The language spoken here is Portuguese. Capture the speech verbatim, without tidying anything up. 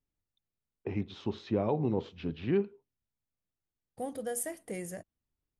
rede social no nosso dia a dia? Com toda certeza.